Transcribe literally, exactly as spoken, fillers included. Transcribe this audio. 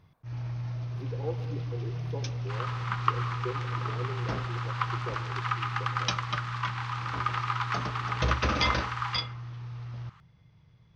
Sieht aus wie eine Software, die Studenten meinen Nachmittag zusammengefügt hat.